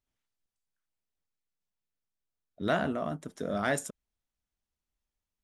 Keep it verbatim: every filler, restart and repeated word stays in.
لا، لو انت بتبقى عايز